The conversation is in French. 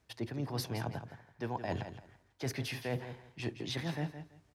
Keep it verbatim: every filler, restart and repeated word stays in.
J'étais comme une grosse merde devant elle. Qu'est-ce que tu fais? Je, j'ai rien fait.